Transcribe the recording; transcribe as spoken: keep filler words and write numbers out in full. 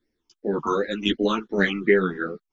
order and the blood-brain barrier